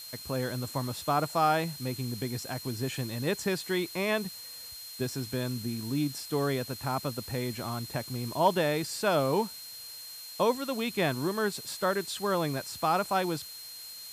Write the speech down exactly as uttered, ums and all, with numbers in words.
player in the form of Spotify, making the biggest acquisition in its history, and this has been the lead story at the top of the page on TechMeme all day. So, over the weekend, rumors started swirling that Spotify was